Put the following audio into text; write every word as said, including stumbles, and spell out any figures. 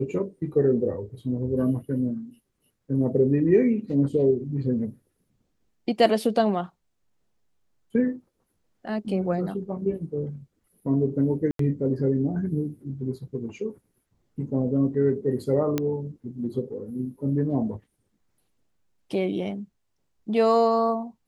Photoshop y CorelDRAW, que son los programas que me, que me aprendí bien y con eso diseño. ¿Y te resultan más? Sí, Ah, qué me bueno. resultan bien. Pues, cuando tengo que digitalizar imágenes, utilizo Photoshop. Y cuando tengo que vectorizar algo, utilizo Corel. Y combino ambos. Qué bien. Yo